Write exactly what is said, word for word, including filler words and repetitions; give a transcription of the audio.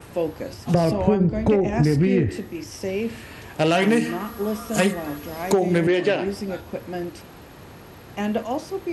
focus. So I'm going to ask you to be safe and not listen while driving or using equipment, and also be